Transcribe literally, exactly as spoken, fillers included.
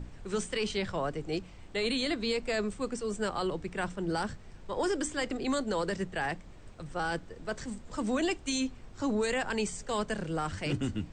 hoeveel stres jy gehad het nie. Nou hierdie hele week um, fokus ons nou al op die krag van lag, maar ons het besluit om iemand nader te trek wat wat ge gewoonlik die gehore aan die skater lag het.